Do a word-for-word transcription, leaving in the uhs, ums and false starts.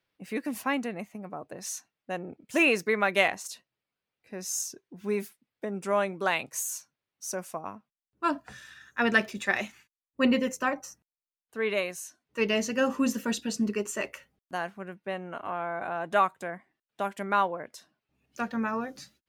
if you can find anything about this, then please be my guest. Because we've been drawing blanks so far. Well, I would like to try. When did it start? Three days. Three days ago? Who's the first person to get sick? That would have been our uh, doctor, Doctor Malwart. Doctor Malwart?